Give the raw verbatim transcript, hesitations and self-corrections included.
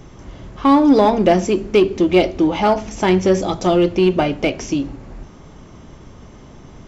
how long does it take to get to Health Sciences Authority by taxi?